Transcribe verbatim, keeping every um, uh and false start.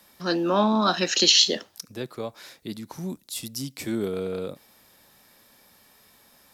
Environnement, à réfléchir. D'accord et du coup, tu dis que, heu